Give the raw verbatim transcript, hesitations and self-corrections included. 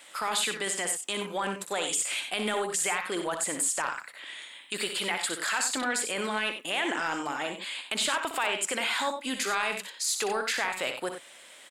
across your business in one place and know exactly what's in stock. You can connect with customers inline and online, and Shopify, it's going to help you drive store traffic with